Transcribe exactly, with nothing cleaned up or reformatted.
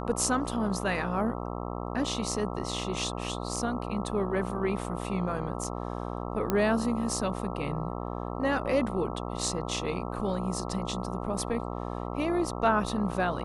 But sometimes they are. As she said this, she sh- sunk into a reverie for a few moments, but rousing herself again. "Now, Edward," said she, calling his attention to the prospect, "here is Barton Valley.